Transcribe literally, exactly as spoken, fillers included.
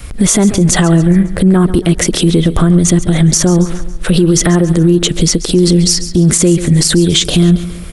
The sentence, however, could not be executed upon Mazeppa himself, for he was out of the reach of his accusers, being safe in the Swedish camp.